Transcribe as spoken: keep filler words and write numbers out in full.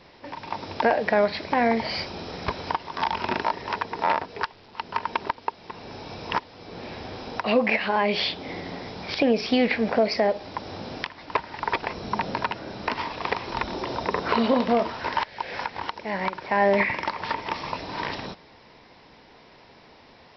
Uh, gotta watch the flowers. Oh gosh, this thing is huge from close up. Oh, God, Tyler.